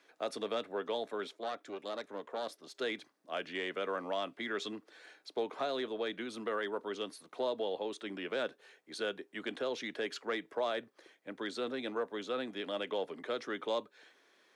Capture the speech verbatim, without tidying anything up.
That's an event where golfers flock to Atlantic from across the state. I G A veteran Ron Peterson spoke highly of the way Duesenberry represents the club while hosting the event. He said, "You can tell she takes great pride in presenting and representing the Atlantic Golf and Country Club.